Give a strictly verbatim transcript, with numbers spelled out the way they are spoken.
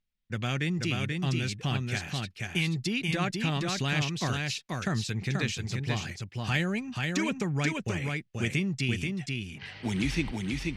About Indeed, about Indeed on, this podcast. on this podcast. Indeed.com slash arts. Terms and conditions, Terms and conditions apply. apply. Hiring? Hiring? Do it the right, Do it way. The right way. With Indeed. With Indeed. When you think, when you think